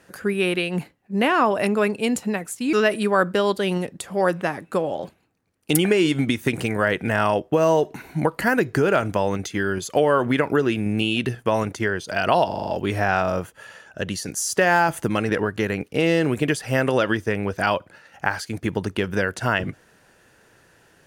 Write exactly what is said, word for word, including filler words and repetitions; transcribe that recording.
creating now and going into next year so that you are building toward that goal. And you may even be thinking right now, well, we're kind of good on volunteers, or we don't really need volunteers at all. We have a decent staff, the money that we're getting in, we can just handle everything without asking people to give their time.